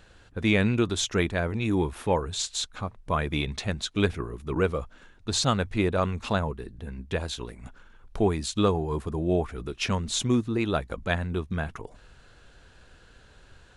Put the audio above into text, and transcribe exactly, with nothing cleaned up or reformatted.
At the end of the straight avenue of forests cut by the intense glitter of the river, the sun appeared unclouded and dazzling, poised low over the water that shone smoothly like a band of metal.